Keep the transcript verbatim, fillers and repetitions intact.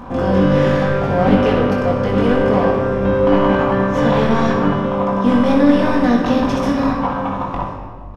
怖いけど使ってみるか。それは夢のような現実の